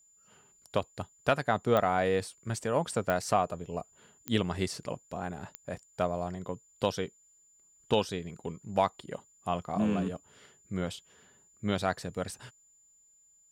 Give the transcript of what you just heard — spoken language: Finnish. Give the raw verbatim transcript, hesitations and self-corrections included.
Totta. Tätäkään pyörää ei edes, mä en tiedä, onko tätä edes saatavilla ilman hissitolppaa enää, että tavallaan niin kuin tosi, tosi niin kuin vakio alkaa mm. olla jo myös, myös X C-pyörissä.